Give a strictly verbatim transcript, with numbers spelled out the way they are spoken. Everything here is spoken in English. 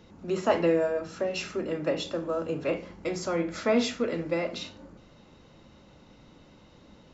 beside the fresh fruit and vegetable eh veg eh sorry fresh fruit and veg